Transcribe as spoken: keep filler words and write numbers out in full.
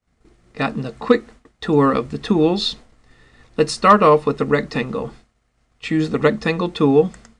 gotten a quick tour of the tools. Let's start off with the rectangle. Choose the rectangle tool,